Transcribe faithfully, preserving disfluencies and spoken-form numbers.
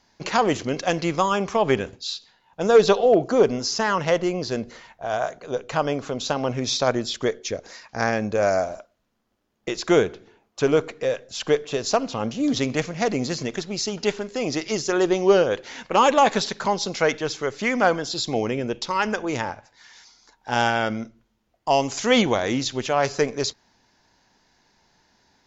encouragement and divine providence. And those are all good and sound headings and uh, coming from someone who's studied Scripture. And uh, it's good to look at Scripture sometimes using different headings, isn't it? Because we see different things. It is the living Word. But I'd like us to concentrate just for a few moments this morning in the time that we have um, on three ways which I think this